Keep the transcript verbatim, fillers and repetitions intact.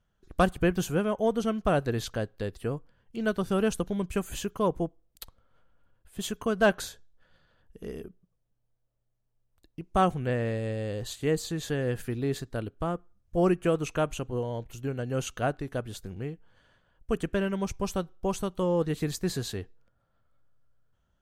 Υπάρχει περίπτωση βέβαια όντως να μην παρατηρήσεις κάτι τέτοιο ή να το θεωρείς, το πούμε, πιο φυσικό. Που... Φυσικό, εντάξει. Ε, υπάρχουν ε, σχέσεις, ε, φιλίες κτλ. Μπορεί και όντως κάποιος από, από τους δύο να νιώσει κάτι κάποια στιγμή. Από εκεί πέρα είναι όμως πώς θα, πώς θα το διαχειριστείς εσύ.